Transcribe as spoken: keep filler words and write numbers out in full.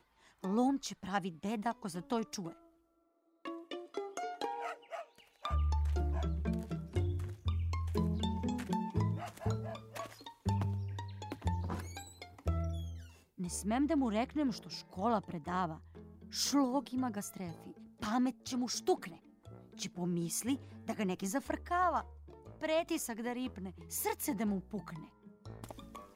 Lom će pravi beda ako za to i čuje. Ne smem da mu reknem što škola predava. Šlog ima ga strefi, pamet će mu štukne. Će pomisli da ga neki zafrkava. Pretisak da ripne, srce da mu pukne.